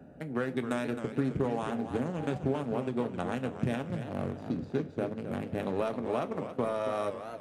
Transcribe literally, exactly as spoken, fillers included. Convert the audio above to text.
Very good night at the free throw line. They only missed one. One to go nine of ten. Uh, let's see, six, seven, eight, nine, ten, eleven. eleven of uh,